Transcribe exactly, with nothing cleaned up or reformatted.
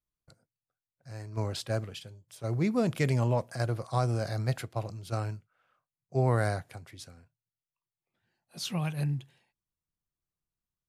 and more established. And so we weren't getting a lot out of either our metropolitan zone or our country zone. That's right. And